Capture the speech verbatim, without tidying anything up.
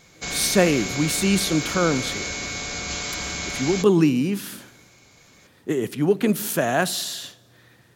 saved, we see some terms here. If you will believe, if you will confess,